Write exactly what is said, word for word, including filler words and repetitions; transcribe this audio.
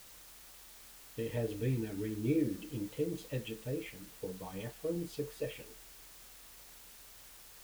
There has been a renewed intense agitation for Biafran secession.